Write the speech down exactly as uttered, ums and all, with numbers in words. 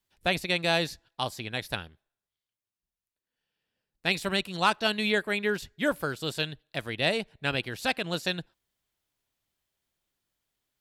Thanks again, guys. I'll see you next time. Thanks for making Locked On New York Rangers your first listen every day. Now make your second listen